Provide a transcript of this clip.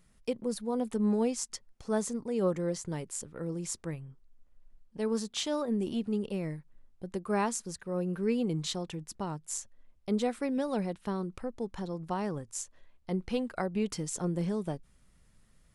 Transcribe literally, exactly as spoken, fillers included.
It was one of the moist, pleasantly odorous nights of early spring. There was a chill in the evening air, but the grass was growing green in sheltered spots, and Geoffrey Miller had found purple-petaled violets and pink arbutus on the hill that